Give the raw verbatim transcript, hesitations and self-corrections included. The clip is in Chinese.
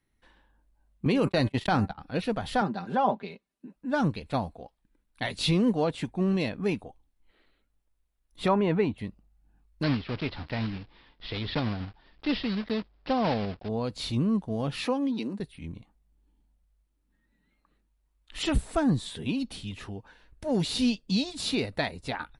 没有占据上党，而是把上党绕给让给赵国，哎，秦国去攻灭魏国，消灭魏军。那你说这场战役谁胜了呢？这是一个赵国秦国双赢的局面。是范睢提出不惜一切代价